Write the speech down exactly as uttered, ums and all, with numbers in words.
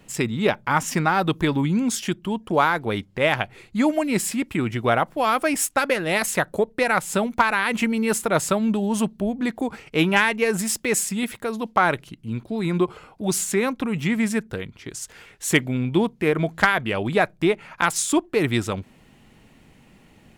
seria assinado pelo Instituto Água e Terra e o município de Guarapuava estabelece a cooperação para a administração do uso público em áreas específicas do parque, incluindo o centro de visitantes. Segundo o termo, cabe ao I A T a supervisão